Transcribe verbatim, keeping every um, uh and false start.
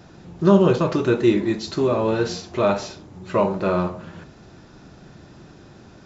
No, no, it's not two thirty. It's two hours plus from the